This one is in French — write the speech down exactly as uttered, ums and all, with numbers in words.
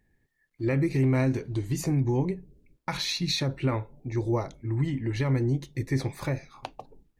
L'abbé Grimald de Wissembourg, archichapelain du roi Louis le Germanique, était son frère.